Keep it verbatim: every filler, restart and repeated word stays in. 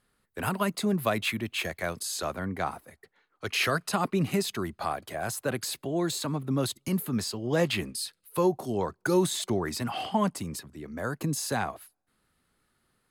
then I'd like to invite you to check out Southern Gothic, a chart-topping history podcast that explores some of the most infamous legends, folklore, ghost stories, and hauntings of the American South.